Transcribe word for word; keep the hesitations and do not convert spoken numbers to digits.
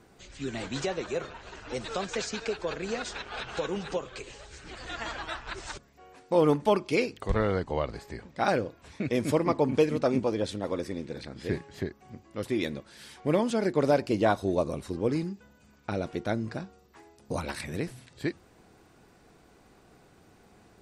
Y una hebilla de hierro. Entonces sí que corrías por un porqué. Por un porqué. Correr de cobardes, tío. Claro. En forma con Pedro también podría ser una colección interesante. ¿eh? Sí, sí. Lo estoy viendo. Bueno, vamos a recordar que ya ha jugado al futbolín, a la petanca o al ajedrez. Sí.